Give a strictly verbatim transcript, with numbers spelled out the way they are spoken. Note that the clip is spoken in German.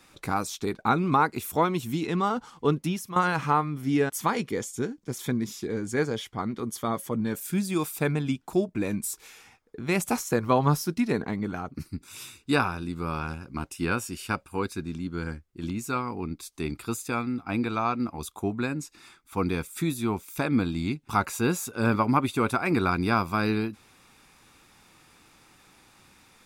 Cast steht an. Marc, ich freue mich wie immer und diesmal haben wir zwei Gäste. Das finde ich äh, sehr, sehr spannend und zwar von der Physio Family Koblenz. Wer ist das denn? Warum hast du die denn eingeladen? Ja, lieber Matthias, ich habe heute die liebe Elisa und den Christian eingeladen aus Koblenz von der Physio Family Praxis. Äh, warum habe ich die heute eingeladen? Ja, weil